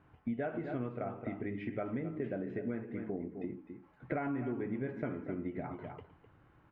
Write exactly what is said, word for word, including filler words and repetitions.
I dati sono tratti principalmente dalle seguenti fonti, tranne dove diversamente indicato.